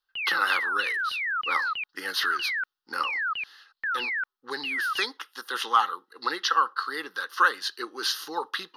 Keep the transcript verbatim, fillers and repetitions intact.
Can I have a raise? Well, the answer is no. And when you think that there's a ladder, when H R created that phrase, it was for people